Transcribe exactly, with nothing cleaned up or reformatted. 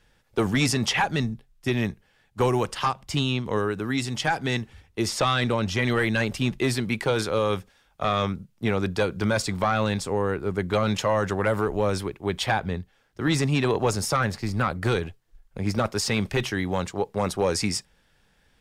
The reason Chapman didn't go to a top team, or the reason Chapman is signed on January nineteenth isn't because of um, you know the d- domestic violence or the, the gun charge or whatever it was with, with Chapman. The reason he wasn't signed is because he's not good. Like, he's not the same pitcher he once once was. He's